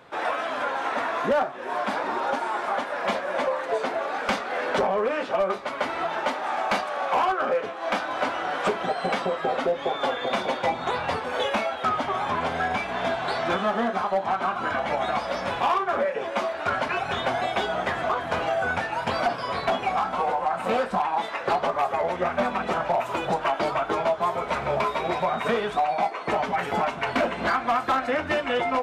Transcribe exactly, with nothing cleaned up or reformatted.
Yeah. Police her. Honor it. Honor it. Say so,